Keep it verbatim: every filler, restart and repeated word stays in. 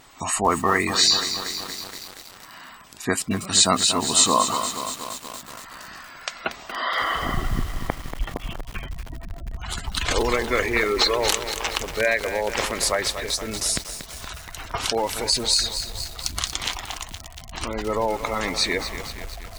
Foy Breeze, fifteen percent silver soda. So what I got here is all a bag of all different size pistons, orifices. I got all kinds here.